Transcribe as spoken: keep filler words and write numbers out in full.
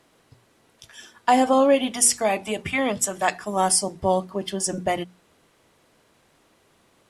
I have already described the appearance of that colossal bulk which was embedded.